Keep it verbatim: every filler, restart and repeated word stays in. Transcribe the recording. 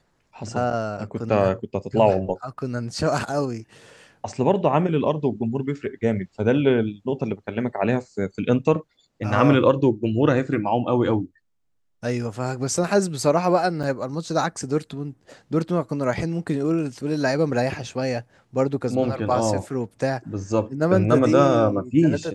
حصل. اه كنت كنا كنت هتطلع كنا والله. آه كنا نتشوح قوي. اصل برضه عامل الارض والجمهور بيفرق جامد، فده اللي النقطه اللي بكلمك عليها في, في الانتر، ان عامل اه الارض والجمهور هيفرق معاهم قوي قوي. ايوه فاهمك، بس انا حاسس بصراحه بقى ان هيبقى الماتش ده عكس دورتموند. دورتموند كنا رايحين ممكن يقول تقول اللعيبه مريحه شويه، برضو كسبان ممكن اه، أربعة صفر وبتاع. بالظبط، انما انت انما ده دي مفيش. تلاتة